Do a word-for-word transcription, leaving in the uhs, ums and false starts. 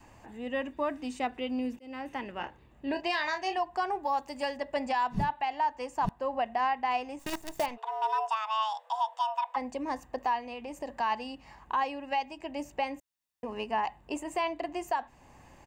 Bureau report दिशा update news के नाल धन्यवाद। लुधियाना के लोगों को बहुत जल्द पंजाब का पहला ते सब तो बड़ा डायलिसिस सेंटर मिलण जा रहा है। यह केंद्र पंचम हस्पताल नेड़े सरकारी आयुर्वैदिक डिस्पेंसरी होवेगा। इस सेंटर की सब